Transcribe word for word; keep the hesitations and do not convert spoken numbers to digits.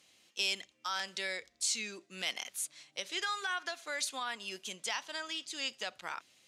in under two minutes. If you don't love the first one, you can definitely tweak the prompt.